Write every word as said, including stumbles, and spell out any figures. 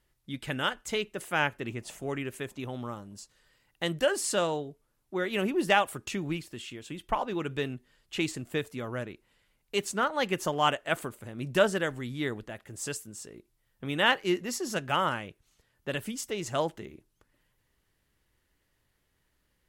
You cannot take the fact that he hits forty to fifty home runs and does so where, you know, he was out for two weeks this year, so he's probably would have been chasing fifty already. It's not like it's a lot of effort for him. He does it every year with that consistency. I mean, that is, this is a guy that if he stays healthy,